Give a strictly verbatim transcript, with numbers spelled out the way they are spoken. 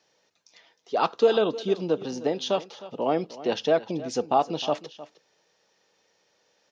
Die aktuelle rotierende Präsidentschaft räumt der Stärkung dieser Partnerschaft